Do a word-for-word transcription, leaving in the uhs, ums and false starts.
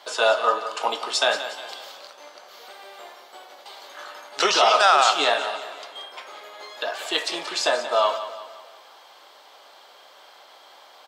Or twenty percent. Luciano. That fifteen percent though.